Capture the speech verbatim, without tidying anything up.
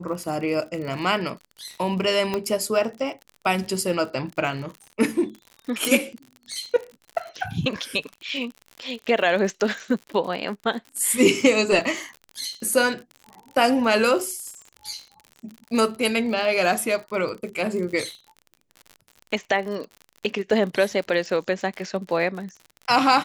rosario en la mano. Hombre de mucha suerte, Pancho cenó temprano. ¿Qué? qué, qué, qué raro estos poemas. Sí, o sea, son tan malos, no tienen nada de gracia, pero te quedas así que... Están escritos en prosa y por eso pensás que son poemas. Ajá,